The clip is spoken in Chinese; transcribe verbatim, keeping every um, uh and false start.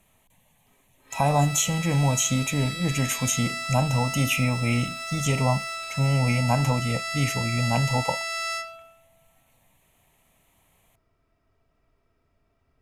台湾清治末期至日治初期，南投地区为一街庄，称为南投街，隶属于南投堡。